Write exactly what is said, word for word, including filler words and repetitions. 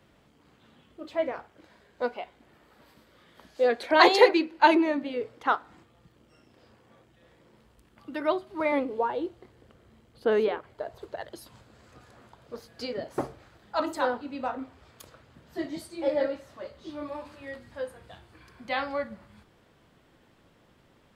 We'll try that. Okay. We are trying. I try to be. I'm gonna be top. The girl's wearing white. So yeah, that's what that is. Let's do this. I'll be top. So, you be bottom. So just do. And then we switch. Remote weird pose like that. Downward.